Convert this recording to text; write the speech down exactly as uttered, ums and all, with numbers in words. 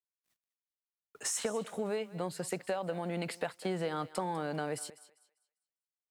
s'y retrouver dans ce secteur demande une expertise et un temps d'investissement.